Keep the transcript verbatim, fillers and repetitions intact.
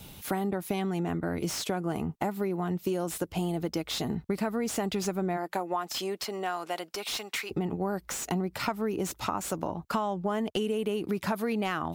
friend or family member is struggling. Everyone feels the pain of addiction. Recovery Centers of America wants you to know that addiction treatment works and recovery is possible. Call one eight eight eight recovery now